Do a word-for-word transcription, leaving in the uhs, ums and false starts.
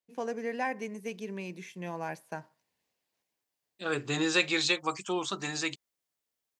alabilirler denize girmeyi düşünüyorlarsa. Evet, denize girecek vakit olursa denize gi